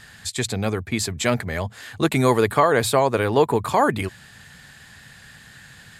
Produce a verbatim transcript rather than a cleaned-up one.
It's just another piece of junk mail. Looking over the card, I saw that a local car dealer